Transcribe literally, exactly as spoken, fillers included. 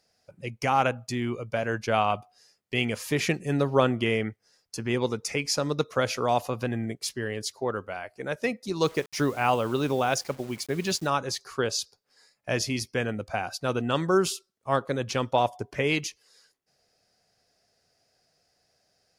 They got to do a better job being efficient in the run game to be able to take some of the pressure off of an inexperienced quarterback. And I think you look at Drew Aller, really the last couple of weeks, maybe just not as crisp as he's been in the past. Now, the numbers aren't going to jump off the page.